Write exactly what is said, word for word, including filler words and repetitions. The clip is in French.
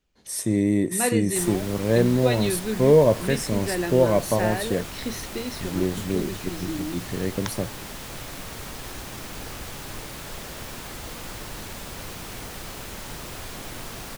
C'est c'est c'est Malaisément, une vraiment un poigne velue sport. Après, c'est un m'étreigna la sport à main part sale, entière. crispée sur Je un le je couteau de le je le dé je le cuisine. décrirais comme ça.